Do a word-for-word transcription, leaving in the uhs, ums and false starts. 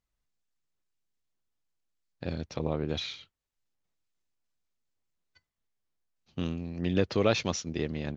Evet, olabilir. Hmm, millet uğraşmasın diye mi yani?